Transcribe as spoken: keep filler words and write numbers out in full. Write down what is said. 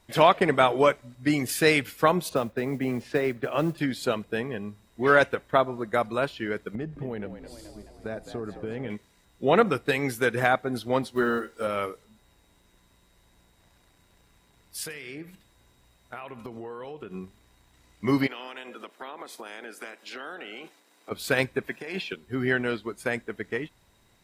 talking about what being saved from something, being saved unto something, and we're at the, probably, God bless you, at the midpoint of that sort of thing. And one of the things that happens once we're uh, saved out of the world and moving on into the promised land is that journey of sanctification. Who here knows what sanctification is?